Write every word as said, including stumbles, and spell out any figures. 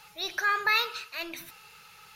recombine and